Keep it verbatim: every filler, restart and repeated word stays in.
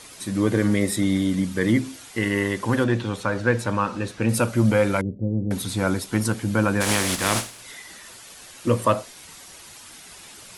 sì, due o tre mesi liberi. E come ti ho detto, sono stato in Svezia, ma l'esperienza più bella, che proprio penso sia l'esperienza più bella della mia vita, l'ho fatta